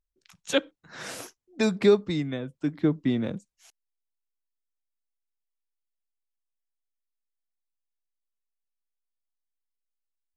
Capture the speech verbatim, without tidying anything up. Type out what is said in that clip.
¿Tú qué opinas? ¿Tú qué opinas?